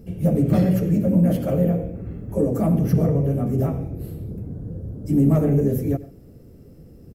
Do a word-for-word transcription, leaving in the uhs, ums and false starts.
Y a mi padre subido en una escalera colocando su árbol de Navidad. Y mi madre le decía: